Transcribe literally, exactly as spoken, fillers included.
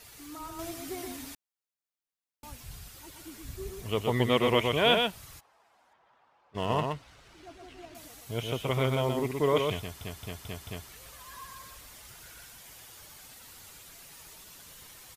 Że pomidor rośnie? No. Jeszcze trochę na ogródku rośnie. Nie, nie, nie, nie.